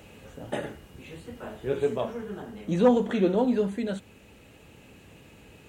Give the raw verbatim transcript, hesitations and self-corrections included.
Ça. Je sais pas. Je sais pas. Ils ont repris le nom, ils ont fait une association.